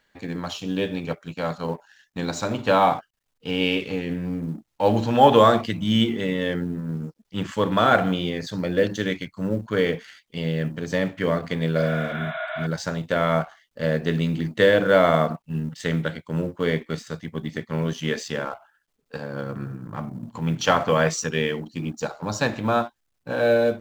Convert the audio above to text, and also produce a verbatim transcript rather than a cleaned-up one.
anche del machine learning applicato nella sanità e, ehm, ho avuto modo anche di ehm, informarmi, insomma, e leggere che comunque, eh, per esempio, anche nella, nella sanità eh, dell'Inghilterra, mh, sembra che comunque questo tipo di tecnologia sia ehm, ha cominciato a essere utilizzato. Ma senti, ma eh,